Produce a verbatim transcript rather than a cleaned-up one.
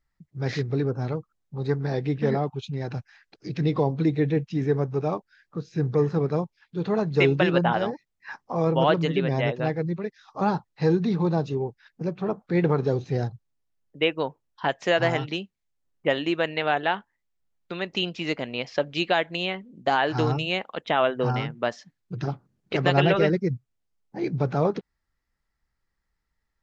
मैं सिंपली बता रहा हूँ, मुझे मैगी के अलावा कुछ नहीं आता। तो इतनी कॉम्प्लिकेटेड चीजें मत बताओ, कुछ सिंपल से बताओ जो थोड़ा जल्दी सिंपल बन बता जाए, दो, और बहुत मतलब मुझे जल्दी बन मेहनत ना जाएगा। करनी पड़े, और हाँ हेल्दी होना चाहिए वो, मतलब थोड़ा पेट भर जाए उससे यार। देखो, हद से ज्यादा हाँ हेल्दी, जल्दी बनने वाला। तुम्हें तीन चीजें करनी है, सब्जी काटनी है, दाल हाँ धोनी है और चावल धोने हाँ, हैं, बस। बताओ क्या इतना कर बनाना क्या है लोगे? लेकिन, भाई बताओ तो।